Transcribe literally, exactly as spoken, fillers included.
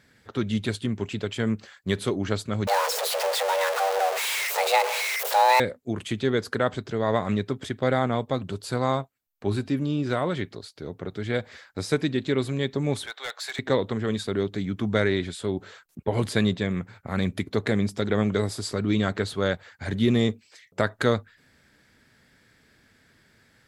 To dítě s tím počítačem něco úžasného dělá. Takže to je určitě věc, která přetrvává a mně to připadá naopak docela pozitivní záležitost, jo? Protože zase ty děti rozumějí tomu světu, jak jsi říkal o tom, že oni sledují ty youtubery, že jsou pohlceni těm, já nevím, TikTokem, Instagramem, kde zase sledují nějaké svoje hrdiny, tak